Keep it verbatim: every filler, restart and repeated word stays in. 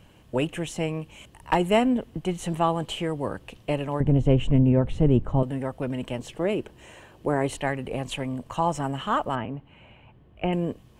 waitressing. I then did some volunteer work at an organization in New York City called New York Women Against Rape, where I started answering calls on the hotline. And